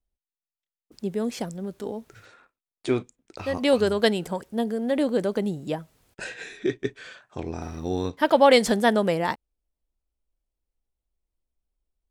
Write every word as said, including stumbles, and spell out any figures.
你不用想那么多，就那六个都跟你同那个那六个都跟你一样。好啦，我他搞不好连称赞都没来。